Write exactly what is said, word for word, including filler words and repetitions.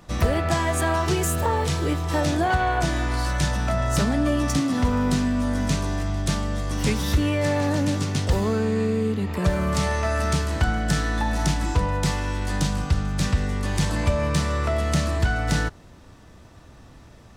Goodbyes always start with hellos. Someone need to know if you're here or to go.